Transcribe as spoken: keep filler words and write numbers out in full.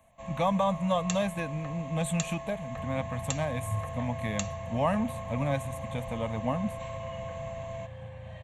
Gunbound no, no, es de, no es un shooter en primera persona, es como que Worms. ¿Alguna vez escuchaste hablar de Worms?